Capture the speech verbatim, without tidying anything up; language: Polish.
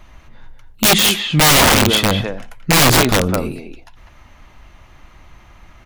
iż myliłem się najzupełniej.